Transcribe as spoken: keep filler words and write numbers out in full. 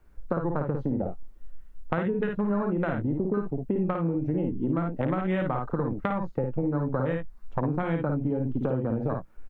있다고 밝혔습니다. 바이든 대통령은 이날 미국을 국빈 방문 중인 에마뉘엘 마크롱 프랑스 대통령과의 정상회담 뒤연 기자회견에서